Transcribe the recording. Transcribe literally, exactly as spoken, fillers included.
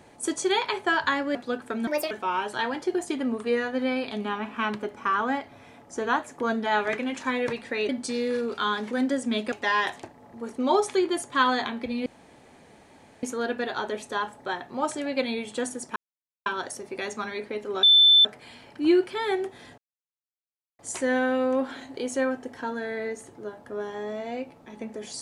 So today I thought I would look from the Wizard of Oz. I went to go see the movie the other day and now I have the palette. So that's Glinda. We're going to try to recreate, do uh, Glinda's makeup that with mostly this palette. I'm going to use a little bit of other stuff, but mostly we're going to use just this palette. So if you guys want to recreate the look, you can. So these are what the colors look like. I think they're so